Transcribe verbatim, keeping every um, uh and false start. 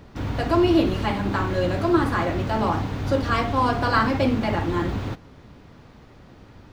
แต่ก็ไม่เห็นมีใครทำตามเลยแล้วก็มาสายแบบนี้ตลอดสุดท้ายพอตารางไม่เป็นไปแบบนั้น